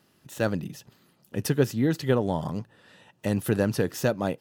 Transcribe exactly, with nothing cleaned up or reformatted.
seventies. It took us years to get along and for them to accept my